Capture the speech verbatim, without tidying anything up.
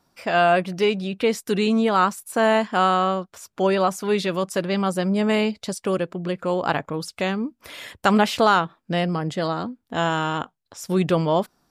kdy díky studijní lásce spojila svůj život se dvěma zeměmi, Českou republikou a Rakouskem. Tam našla nejen manžela, svůj domov.